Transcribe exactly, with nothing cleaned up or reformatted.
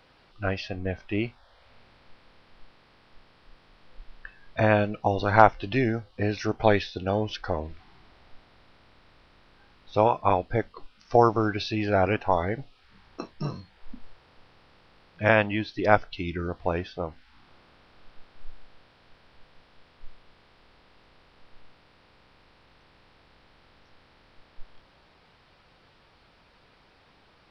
nice and nifty. And all I have to do is replace the nose cone. So I'll pick four vertices at a time and use the F key to replace them.